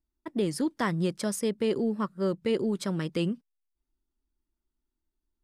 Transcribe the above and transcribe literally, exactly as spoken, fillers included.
để giúp tản nhiệt cho xê pê u hoặc giê pê u trong máy tính.